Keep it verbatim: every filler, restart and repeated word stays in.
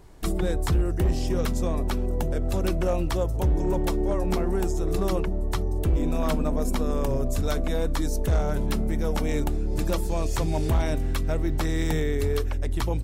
Better this your turn. I put it down, God, buckle up upon my wrist alone. You know I will never stop till I get this cash, bigger wins, bigger funds on my mind every day. I keep on